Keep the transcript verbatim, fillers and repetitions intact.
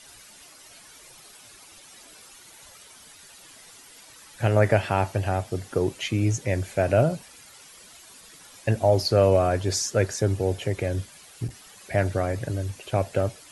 Kind of like a half and half with goat cheese and feta. And also uh, just like simple chicken, pan fried and then chopped up.